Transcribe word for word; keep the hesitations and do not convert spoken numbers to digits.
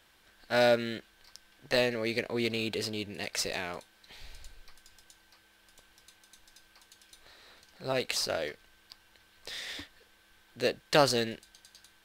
um, then all you can all you need is you need an exit out, like so. That doesn't